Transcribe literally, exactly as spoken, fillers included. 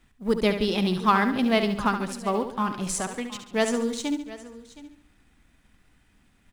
Would there be any harm in letting Congress vote on a suffrage resolution?